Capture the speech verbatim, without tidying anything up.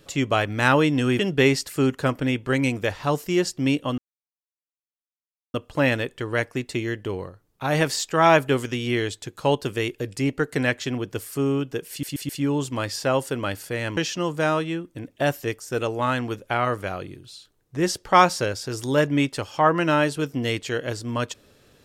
To you by Maui Nui-based food company, bringing the healthiest meat on the planet directly to your door. I have strived over the years to cultivate a deeper connection with the food that f- f- fuels myself and my family, nutritional value and ethics that align with our values. This process has led me to harmonize with nature as much